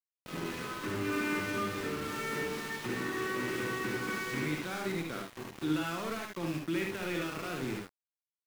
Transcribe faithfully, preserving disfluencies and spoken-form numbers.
Imitar, imitar. La hora completa de la radio.